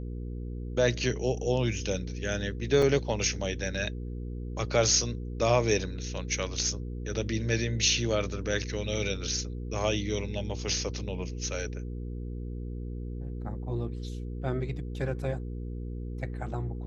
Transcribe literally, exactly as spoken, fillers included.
Belki o, o yüzdendir. Yani bir de öyle konuşmayı dene. Bakarsın daha verimli sonuç alırsın. Ya da bilmediğin bir şey vardır, belki onu öğrenirsin. Daha iyi yorumlama fırsatın olur bu sayede. Kanka olabilir. Ben bir gidip kerataya tekrardan bu